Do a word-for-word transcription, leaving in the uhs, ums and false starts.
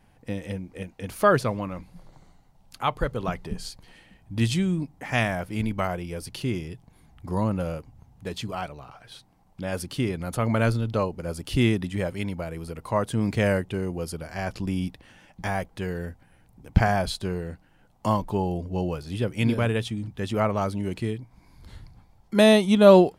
And, and, and, and first I want to, I'll prep it like this. Did you have anybody as a kid growing up that you idolized? Now, as a kid, not talking about as an adult, but as a kid, did you have anybody? Was it a cartoon character? Was it an athlete, actor, pastor, uncle? What was it? Did you have anybody yeah. that you that you idolized when you were a kid? Man, you know,